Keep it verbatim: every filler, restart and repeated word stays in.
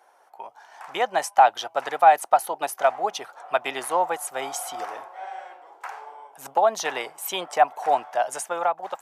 Бедность также подрывает способность рабочих мобилизовывать свои силы. С Бонджели Синтия Мхонта за свою работу